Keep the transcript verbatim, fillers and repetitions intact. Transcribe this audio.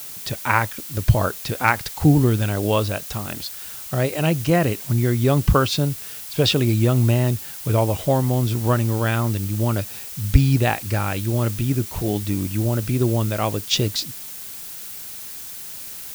to act the part, to act cooler than I was at times. All right. And I get it. When you're a young person, especially a young man with all the hormones running around, and you want to be that guy. You want to be the cool dude. You want to be the one that all the chicks